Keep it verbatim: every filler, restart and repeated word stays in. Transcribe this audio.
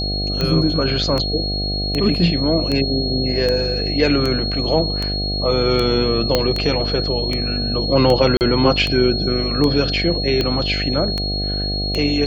Euh, pas juste un seul, effectivement. Okay. Et il euh, y a le, le plus grand, euh, dans lequel en fait on aura le, le match de, de l'ouverture et le match final. Et